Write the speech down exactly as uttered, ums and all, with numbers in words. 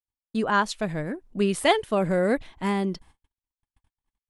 You asked for her, we sent for her, and